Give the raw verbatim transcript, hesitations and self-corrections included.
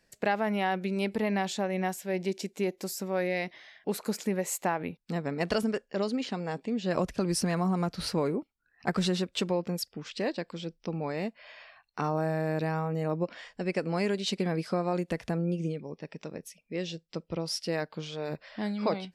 správania, aby neprenášali na svoje deti tieto svoje úzkostlivé stavy. Neviem, ja teraz rozmýšľam nad tým, že odkiaľ by som ja mohla mať tú svoju, akože, že čo bol ten spúšťač, akože to moje, ale reálne, lebo napríklad moji rodičia, keď ma vychovávali, tak tam nikdy nebolo takéto veci. Vieš, že to proste akože ani choď,